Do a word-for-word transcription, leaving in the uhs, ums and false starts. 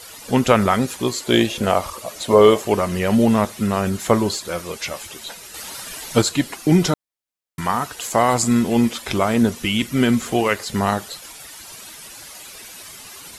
und dann langfristig nach zwölf oder mehr Monaten einen Verlust erwirtschaftet. Es gibt unter Marktphasen und kleine Beben im Forex-Markt.